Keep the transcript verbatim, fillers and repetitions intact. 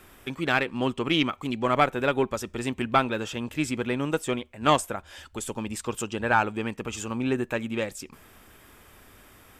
inquinare molto prima, quindi buona parte della colpa, se per esempio il Bangladesh è in crisi per le inondazioni, è nostra. Questo come discorso generale, ovviamente poi ci sono mille dettagli diversi.